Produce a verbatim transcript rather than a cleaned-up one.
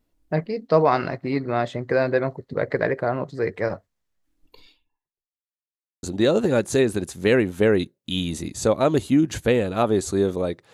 اكيد طبعا اكيد، ما عشان كده انا دايما كنت باكد عليك على نقطه زي كده. The other thing I'd say is that it's very, very easy. So I'm a huge fan, obviously, of like